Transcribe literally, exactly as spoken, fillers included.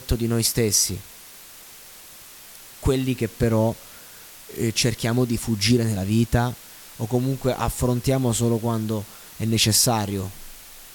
di noi stessi, quelli che però eh, cerchiamo di fuggire nella vita o comunque affrontiamo solo quando è necessario